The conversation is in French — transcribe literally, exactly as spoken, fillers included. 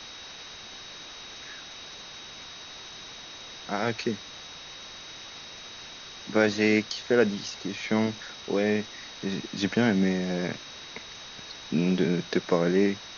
Ah, ok. Bah, j'ai kiffé la discussion. Ouais, j'ai j'ai bien aimé euh, de te parler.